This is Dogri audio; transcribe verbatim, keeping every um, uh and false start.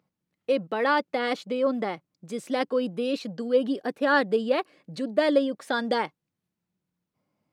एह् बड़ा तैशदेह् होंदा ऐ जिसलै कोई देश दुए गी हथ्यार देइयै जुद्धै लेई उकसांदा ऐ।